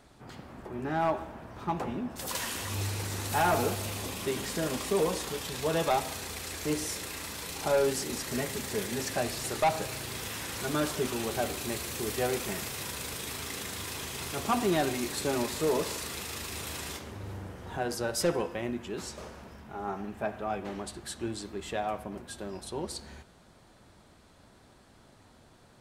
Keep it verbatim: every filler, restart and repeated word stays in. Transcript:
We're now pumping out of the external source, which is whatever this hose is connected to. In this case it's a bucket. Now most people would have it connected to a jerry can. Now pumping out of the external source has uh, several advantages. Um, in fact, I almost exclusively shower from an external source.